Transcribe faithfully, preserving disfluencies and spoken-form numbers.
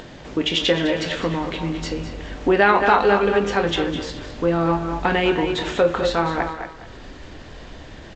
which is generated from our community. Without that level of intelligence, we are unable to focus our